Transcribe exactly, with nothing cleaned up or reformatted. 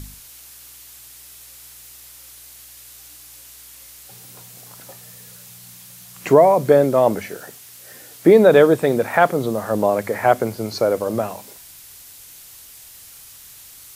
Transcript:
Draw a bend embouchure, being that everything that happens in the harmonica happens inside of our mouth.